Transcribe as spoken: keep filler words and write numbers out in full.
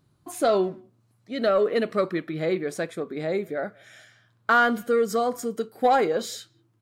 also, you know, inappropriate behavior, sexual behavior. And there's also the quiet